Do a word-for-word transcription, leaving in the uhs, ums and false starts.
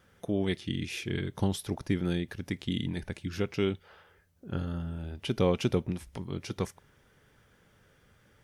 jakiejś konstruktywnej krytyki i innych takich rzeczy. Czy to, czy to, czy to w